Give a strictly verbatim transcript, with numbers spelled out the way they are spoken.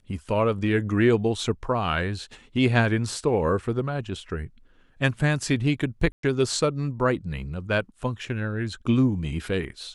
He thought of the agreeable surprise he had in store for the magistrate, and fancied he could picture the sudden brightening of that functionary's gloomy face.